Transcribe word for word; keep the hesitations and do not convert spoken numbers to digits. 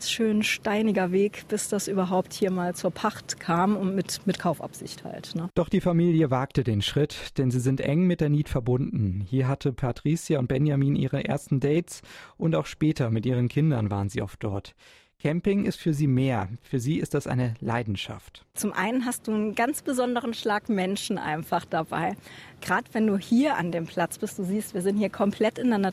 schön steiniger Weg, bis das überhaupt hier mal zur Pacht kam und mit, mit Kaufabsicht halt. Ne? Doch die Familie wagte den Schritt, denn sie sind eng mit der Nied verbunden. Hier hatte Patricia und Benjamin ihre ersten Dates und auch später mit ihren Kindern waren sie oft dort. Camping ist für sie mehr. Für sie ist das eine Leidenschaft. Zum einen hast du einen ganz besonderen Schlag Menschen einfach dabei. Gerade wenn du hier an dem Platz bist, du siehst, wir sind hier komplett in der